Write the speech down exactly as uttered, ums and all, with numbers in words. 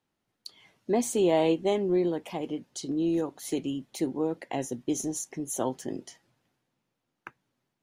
Messier then relocated to New York City to work as a business consultant.